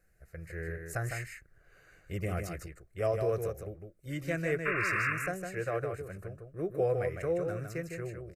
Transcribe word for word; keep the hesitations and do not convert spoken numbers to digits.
百分之三十。一定要记住，要多走路，一天内步行三十到六十分钟。如果每周能坚持五